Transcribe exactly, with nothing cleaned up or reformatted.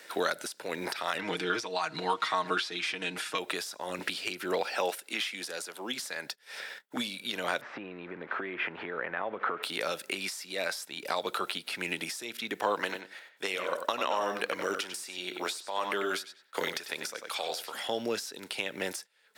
We're at this point in time where there is a lot more conversation and focus on behavioral health issues as of recent. We, you know, have seen even the creation here in Albuquerque of A C S, the Albuquerque Community Safety Department. And they are unarmed emergency responders going to things like calls for homeless encampments,